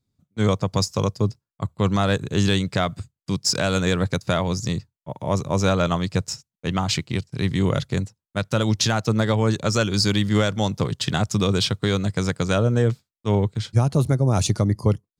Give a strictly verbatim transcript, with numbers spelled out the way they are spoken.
nő a tapasztalatod, akkor már egyre inkább tudsz ellenérveket felhozni az, az ellen, amiket egy másik írt reviewerként. Mert te úgy csináltad meg, ahogy az előző reviewer mondta, hogy csináltad, és akkor jönnek ezek az ellenérv dolgok. És... Ja, hát az meg a másik, amikor